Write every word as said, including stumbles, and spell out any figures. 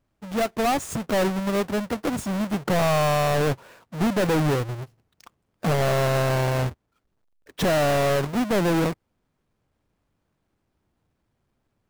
Via Classica, il numero trentatré significa guida degli uomini. Eh, cioè, guida degli